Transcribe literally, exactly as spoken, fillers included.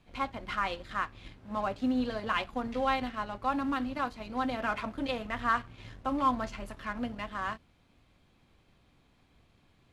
แพทย์แผนไทยค่ะมาไว้ที่นี่เลยหลายคนด้วยนะคะแล้วก็น้ำมันที่เราใช้นวดเนี่ยเราทำขึ้นเองนะคะต้องลองมาใช้สักครั้งหนึ่งนะคะ